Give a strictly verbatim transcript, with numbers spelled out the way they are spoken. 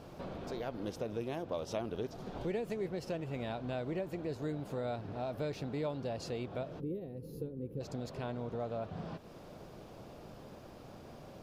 So you haven't missed anything out by the sound of it. We don't think we've missed anything out, no. We don't think there's room for a, a version beyond S E, but the S, certainly customers can order other